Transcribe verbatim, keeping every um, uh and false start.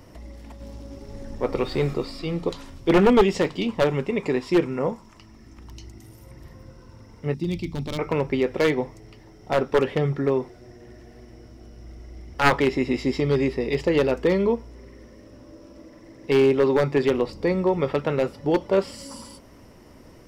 cuatrocientos cinco. Pero no me dice aquí. A ver, me tiene que decir, ¿no? Me tiene que comparar con lo que ya traigo. A ver, por ejemplo... Ah, ok, sí, sí, sí, sí me dice. Esta ya la tengo. Eh, los guantes ya los tengo. Me faltan las botas.